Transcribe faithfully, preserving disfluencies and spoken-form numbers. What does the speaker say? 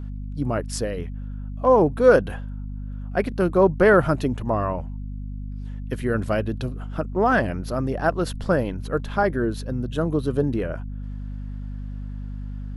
You might say, "Oh, good. I get to go bear hunting tomorrow." If you're invited to hunt lions on the Atlas Plains or tigers in the jungles of India.